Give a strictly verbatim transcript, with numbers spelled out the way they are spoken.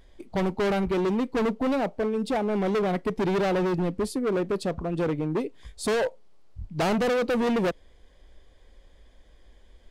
కొనుక్కోవడానికి వెళ్ళింది. కొనుక్కుని అప్పటి నుంచి ఆమె మళ్ళీ వెనక్కి తిరిగి రాలేదు అని చెప్పేసి వీళ్ళైతే చెప్పడం జరిగింది. సో దాని తర్వాత వీళ్ళు